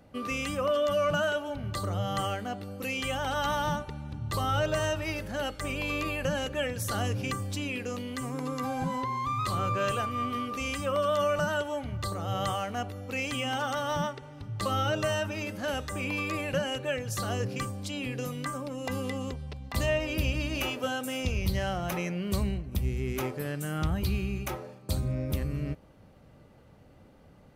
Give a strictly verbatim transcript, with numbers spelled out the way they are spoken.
ദിയോളവും പ്രാണപ്രിയ പലവിധ പീഡകൾ സഹിച്ചിടുന്നു. പകലന്തിയോളവും പ്രാണപ്രിയ പലവിധ പീഡകൾ സഹിച്ചിടുന്നു. ദൈവമേ ഞാനെന്നും ഏകനായി